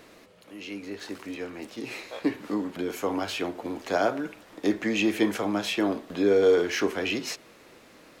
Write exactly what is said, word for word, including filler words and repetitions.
J'ai exercé plusieurs métiers, ou de formation comptable, et puis j'ai fait une formation de chauffagiste.